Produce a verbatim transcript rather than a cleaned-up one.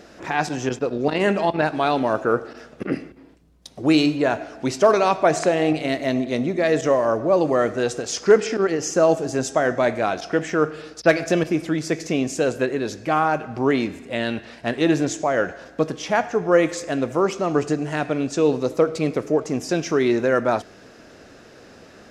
passages that land on that mile marker. We uh, we started off by saying, and, and, and you guys are well aware of this, that Scripture itself is inspired by God. Scripture, Second Timothy three sixteen says that it is God-breathed and, and it is inspired. But the chapter breaks and the verse numbers didn't happen until the thirteenth or fourteenth century, thereabouts.